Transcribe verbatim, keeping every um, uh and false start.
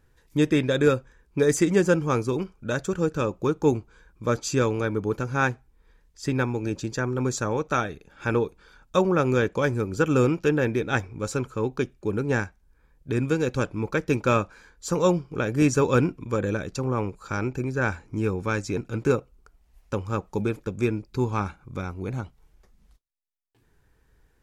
Như tin đã đưa, nghệ sĩ nhân dân Hoàng Dũng đã trút hơi thở cuối cùng vào chiều ngày mười bốn tháng hai. Sinh năm một nghìn chín trăm năm mươi sáu tại Hà Nội, ông là người có ảnh hưởng rất lớn tới nền điện ảnh và sân khấu kịch của nước nhà. Đến với nghệ thuật một cách tình cờ, song ông lại ghi dấu ấn và để lại trong lòng khán thính giả nhiều vai diễn ấn tượng. Tổng hợp của biên tập viên Thu Hòa và Nguyễn Hằng.